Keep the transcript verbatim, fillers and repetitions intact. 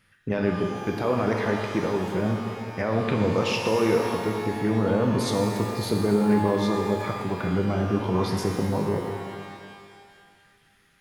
يعني بت- بتهون عليك حاجات كتير قوي، فاهم؟ يعني ممكن ما بقاش طايق خطيبتي في يوم من الايام، بس لو انت بتتصل بيا، لاني بهزر وبضحك وبكلمها عادي وخلاص نسيت الموضوع.